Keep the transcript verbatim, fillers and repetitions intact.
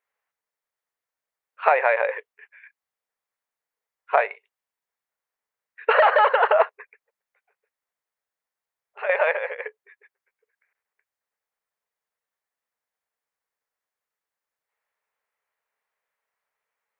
はいはいはい。はい。はいはいはいはい。